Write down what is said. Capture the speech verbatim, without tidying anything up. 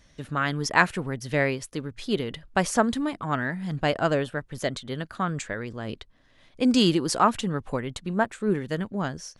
of mine was afterwards variously repeated, by some to my honour, and by others represented in a contrary light. Indeed, it was often reported to be much ruder than it was.